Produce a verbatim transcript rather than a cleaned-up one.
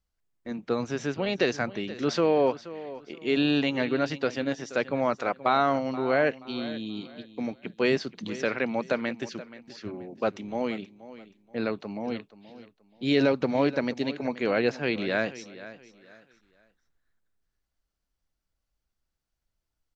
Entonces es muy interesante. Incluso eh, él en algunas situaciones está como atrapado en un lugar y, y como que puedes utilizar remotamente su, su batimóvil, el automóvil. Y el automóvil también tiene como que varias habilidades.